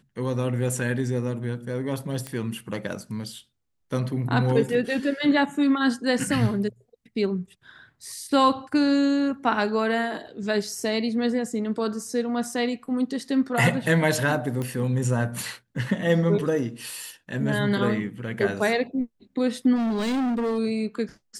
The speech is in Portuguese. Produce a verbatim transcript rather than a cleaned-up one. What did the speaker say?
Eu adoro ver séries e adoro ver. Eu gosto mais de filmes, por acaso, mas tanto um Ah, como o pois, outro. eu, eu também já fui mais dessa onda de filmes. Só que, pá, agora vejo séries, mas é assim, não pode ser uma série com muitas temporadas. É mais rápido o filme, exato. É mesmo por aí. É Não, mesmo por aí, não, por eu acaso. perco, depois não me lembro e o que é que se